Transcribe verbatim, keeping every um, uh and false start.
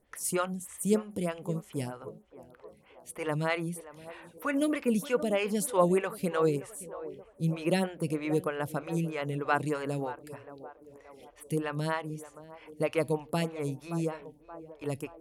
acción siempre han confiado. Stella Maris fue el nombre que eligió para ella su abuelo genovés, inmigrante que vive con la familia en el barrio de La Boca. Stella Maris, la que acompaña y guía, y la que